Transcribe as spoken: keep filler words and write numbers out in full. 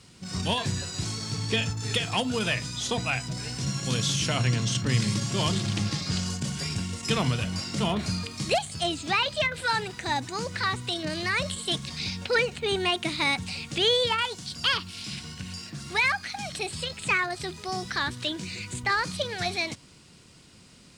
What? Get get on with it. Stop that. All this shouting and screaming. Go on. Get on with it. Go on. This is Radiophonica, broadcasting on ninety-six point three megahertz V H F. Welcome to six hours of broadcasting, starting with an